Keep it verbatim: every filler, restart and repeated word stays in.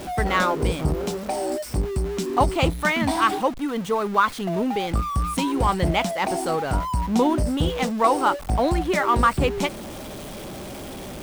for now then. Okay, friends, I hope you enjoy watching Moonbin. See you on the next episode of Moon, Me, and Roha, only here on my K-Pet.